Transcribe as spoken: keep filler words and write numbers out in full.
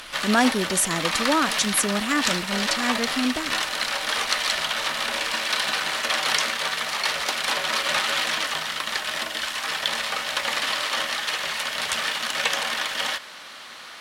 The monkey decided to watch and see what happened when the tiger came back.